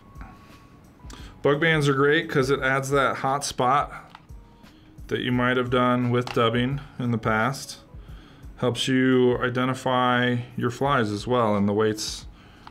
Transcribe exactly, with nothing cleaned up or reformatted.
Bug bands are great because it adds that hot spot that you might have done with dubbing in the past. Helps you identify your flies as well, and the weights